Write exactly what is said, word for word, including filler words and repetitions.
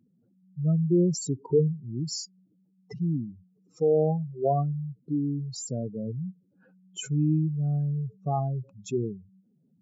Number sequence is T four one two seven three nine five J.